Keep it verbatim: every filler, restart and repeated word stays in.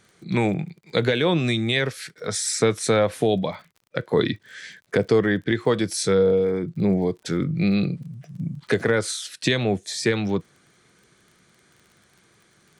ну, оголенный нерв социофоба такой, который приходится, ну, вот, как раз в тему всем вот